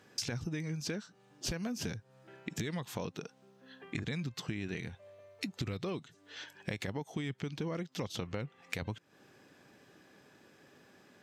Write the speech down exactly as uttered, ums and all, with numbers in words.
slechte dingen zeg, zijn mensen. Iedereen maakt fouten. Iedereen doet goede dingen. Ik doe dat ook. Ik heb ook goede punten waar ik trots op ben. Ik heb ook